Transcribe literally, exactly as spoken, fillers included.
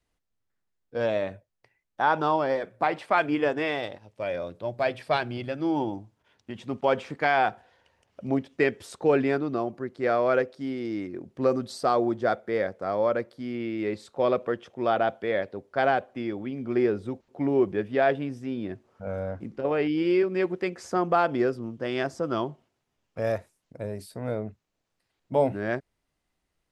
É. Ah, não, é pai de família, né, Rafael? Então, pai de família não, a gente não pode ficar muito tempo escolhendo, não, porque a hora que o plano de saúde aperta, a hora que a escola particular aperta, o karatê, o inglês, o clube, a viagenzinha. É, Então aí o nego tem que sambar mesmo, não tem essa não, é, é isso mesmo. Bom, né?